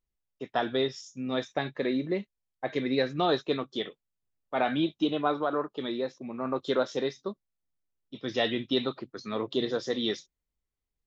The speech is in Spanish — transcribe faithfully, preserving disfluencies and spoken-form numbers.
que tal vez no es tan creíble, a que me digas, no, es que no quiero. Para mí tiene más valor que me digas como, no, no quiero hacer esto, y pues ya yo entiendo que pues no lo quieres hacer y es